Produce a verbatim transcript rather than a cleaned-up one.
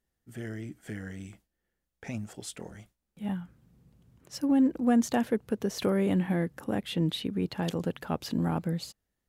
very, very painful story. Yeah. So when, when Stafford put the story in her collection, she retitled it Cops and Robbers.